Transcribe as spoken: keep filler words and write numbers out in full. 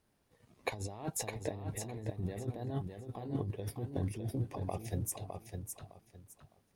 Quasar zeigt einen permanenten Wärmebanner an und öffnet beim Suchen Pop-up-Fenster.